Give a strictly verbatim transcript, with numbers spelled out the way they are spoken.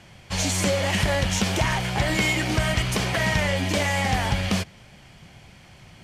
She said I heard she got a little money to burn, yeah.